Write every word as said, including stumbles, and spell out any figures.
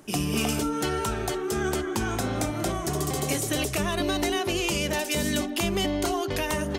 Y es el karma de la vida, bien lo que me toca.